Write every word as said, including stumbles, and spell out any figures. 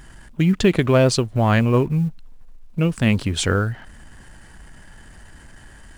Will you take a glass of wine, Lowton? No, thank you, sir.